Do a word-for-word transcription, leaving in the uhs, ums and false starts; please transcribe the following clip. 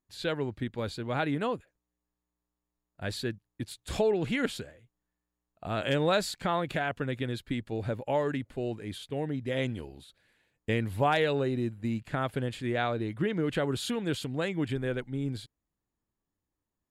several people, I said, well, how do you know that? I said, it's total hearsay. Uh, unless Colin Kaepernick and his people have already pulled a Stormy Daniels and violated the confidentiality agreement, which I would assume there's some language in there that means